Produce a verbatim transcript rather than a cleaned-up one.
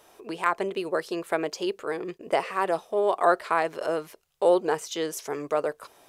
We happened to be working from a tape room that had a whole archive of old messages from Brother